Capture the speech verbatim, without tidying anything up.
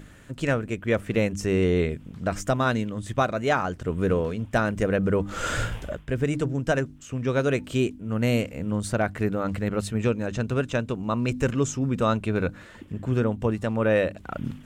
Macchina, perché qui a Firenze da stamani non si parla di altro, ovvero in tanti avrebbero preferito puntare su un giocatore che non è, non sarà credo anche nei prossimi giorni al cento per cento, ma metterlo subito anche per incutere un po' di timore